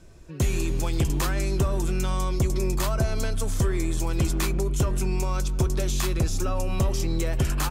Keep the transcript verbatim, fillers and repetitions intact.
Deep when your brain goes numb, you can call that mental freeze. When these people talk too much, put that shit in slow motion, yeah.